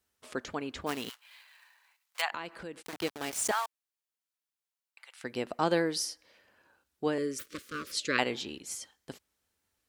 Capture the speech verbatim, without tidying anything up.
for twenty twenty, that I could forgive myself, I could forgive others, was the false strategies. The